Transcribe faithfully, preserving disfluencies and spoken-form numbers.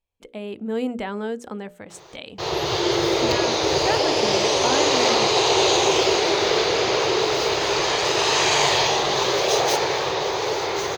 a million downloads on their first day.